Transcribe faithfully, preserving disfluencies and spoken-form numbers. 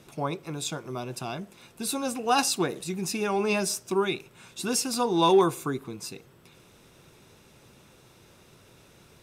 point in a certain amount of time. This one has less waves. You can see it only has three. So this is a lower frequency.